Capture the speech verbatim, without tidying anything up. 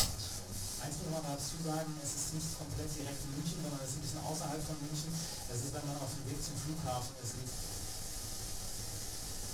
Eins muss man dazu sagen, es ist nicht komplett direkt in München, sondern es ist ein bisschen außerhalb von München. Das ist, wenn man auf dem Weg zum Flughafen ist.